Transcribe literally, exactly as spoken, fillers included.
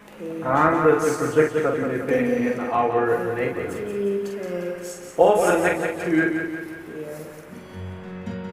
and to project stability in our neighborhood. Over the next two